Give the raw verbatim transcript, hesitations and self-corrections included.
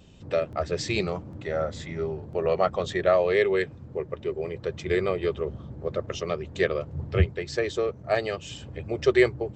asesino que ha sido por lo demás considerado héroe por el Partido Comunista Chileno y otros, otras personas de izquierda. treinta y seis años es mucho tiempo